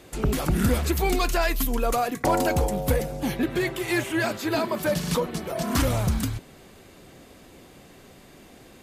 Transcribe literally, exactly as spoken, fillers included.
chifungo chaitsula balipota kompe libiki isu ya chilama fake konda